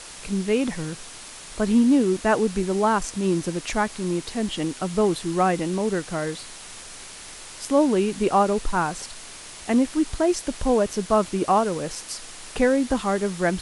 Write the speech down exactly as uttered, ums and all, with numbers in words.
conveyed her, but he knew that would be the last means of attracting the attention of those who ride in motor cars. Slowly the auto passed, and if we placed the poets above the autoists, carried the heart of Rem